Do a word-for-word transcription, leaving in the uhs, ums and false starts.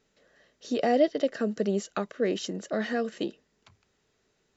He added that the company's operations are healthy.